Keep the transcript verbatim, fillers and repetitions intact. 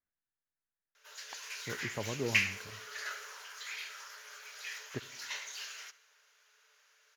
E Salvador, né, cara.